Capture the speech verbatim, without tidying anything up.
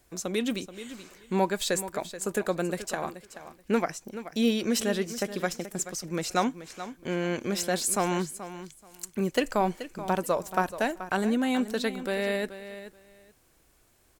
sobie drzwi. Mogę wszystko, co tylko będę chciała. No właśnie. I myślę, że dzieciaki właśnie w ten sposób myślą. Myślę, że są nie tylko bardzo otwarte, ale nie mają też jakby